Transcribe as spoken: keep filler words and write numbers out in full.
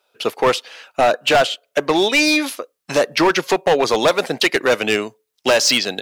Of course, uh, Josh, I believe that Georgia football was eleventh in ticket revenue last season.